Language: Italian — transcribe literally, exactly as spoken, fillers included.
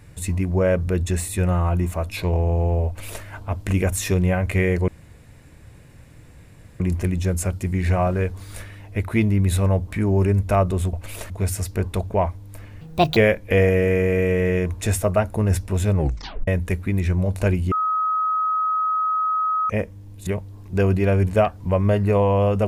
siti web gestionali, faccio applicazioni anche con l'intelligenza artificiale e quindi mi sono più orientato su questo aspetto qua, perché eh, c'è stata anche un'esplosione e quindi c'è molta richiesta e io devo dire la verità, va meglio da